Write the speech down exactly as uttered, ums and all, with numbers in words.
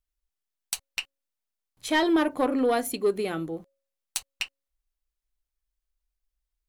Chal mar kor lwasi godhiambo.